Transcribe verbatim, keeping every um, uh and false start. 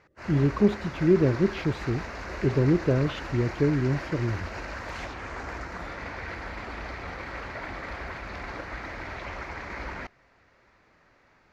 Il est constitué d'un rez-de-chaussée et d'un étage qui accueille l'infirmerie.